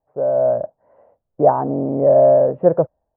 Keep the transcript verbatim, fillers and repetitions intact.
يعني شركة